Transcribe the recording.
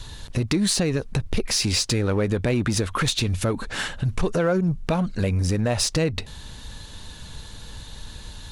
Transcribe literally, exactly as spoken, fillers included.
They do say that the pixies steal away the babies of Christian folk and put their own bantlings in their stead.